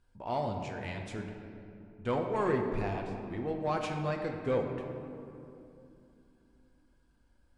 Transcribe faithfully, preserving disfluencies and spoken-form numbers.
Bollinger answered, "Don't worry, Pat. We will watch him like a goat."